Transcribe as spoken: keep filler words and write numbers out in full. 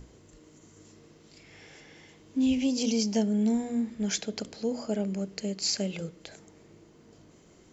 не виделись давно но что то плохо работает салют